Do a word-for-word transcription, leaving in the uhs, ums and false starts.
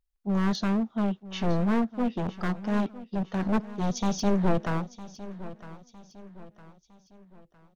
我想去荃灣歡迎國街，要搭乜嘢車先去到？